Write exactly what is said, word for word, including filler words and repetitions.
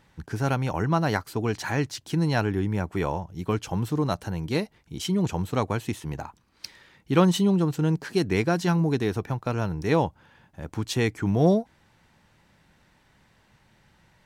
그 사람이 얼마나 약속을 잘 지키느냐를 의미하고요. 이걸 점수로 나타낸 게 신용 점수라고 할 수 있습니다. 이런 신용 점수는 크게 네 가지 항목에 대해서 평가를 하는데요. 부채 규모,